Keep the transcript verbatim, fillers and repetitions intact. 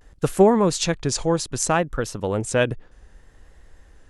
The foremost checked his horse beside Percival and said,